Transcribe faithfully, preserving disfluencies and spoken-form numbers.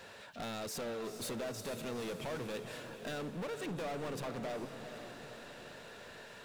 Uh, so, so that's definitely a part of it. Um, one other thing, though, I want to talk about